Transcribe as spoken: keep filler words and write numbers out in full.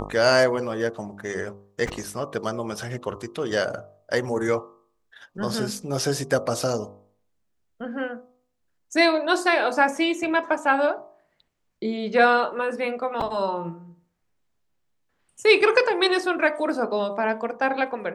Porque, ay, bueno, ya como que X, ¿no? Te mando un mensaje cortito y ya ahí murió. Ujú, Entonces, no sé si te ha pasado. ujú. Sí, no sé, o sea, sí, sí me ha pasado y yo más bien como... Sí, creo que también es un recurso como para cortar la conversación.